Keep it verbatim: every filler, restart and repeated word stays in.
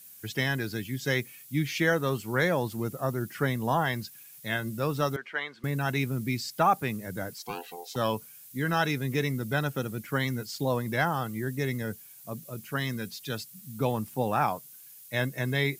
understand is, as you say, you share those rails with other train lines, and those other trains may not even be stopping at that station. So you're not even getting the benefit of a train that's slowing down. You're getting a, a, a train that's just going full out. And and they